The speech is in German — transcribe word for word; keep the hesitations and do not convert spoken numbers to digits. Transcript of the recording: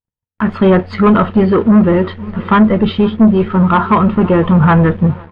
Als Reaktion auf diese Umwelt erfand er Geschichten, die von Rache und Vergeltung handelten.